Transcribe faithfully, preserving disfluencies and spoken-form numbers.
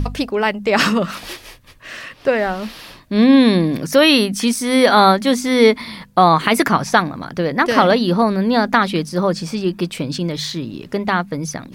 屁股烂掉。对啊。嗯，所以其实呃，就是呃，还是考上了嘛，对不对？那考了以后呢，念了大学之后，其实有一个全新的视野，跟大家分享一